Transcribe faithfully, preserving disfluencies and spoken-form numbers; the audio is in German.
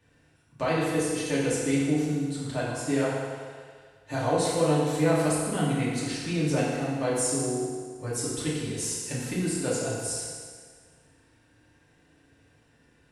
Beide festgestellt, dass Beethoven zum Teil auch sehr herausfordernd, ja, fast unangenehm zu spielen sein kann, weil es so, weil es so tricky ist. Empfindest du das als